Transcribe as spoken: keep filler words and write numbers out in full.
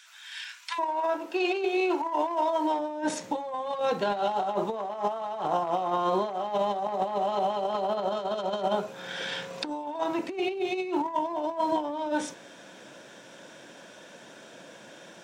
Тонкий голос подавала, тонкий голос